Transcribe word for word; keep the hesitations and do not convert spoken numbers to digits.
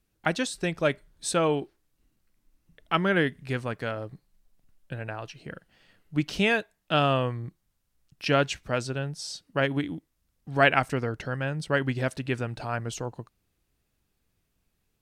I just think like, so I'm going to give like a, an analogy here. We can't um, judge presidents, right? We, right after their term ends, right? We have to give them time, historical